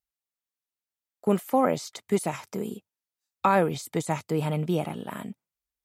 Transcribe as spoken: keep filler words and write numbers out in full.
Kun Forrest pysähtyi, Iris pysähtyi hänen vierellään.